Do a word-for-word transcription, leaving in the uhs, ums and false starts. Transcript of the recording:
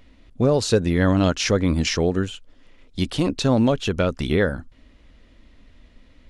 "Well," said the aeronaut, shrugging his shoulders, "you can't tell much about the air."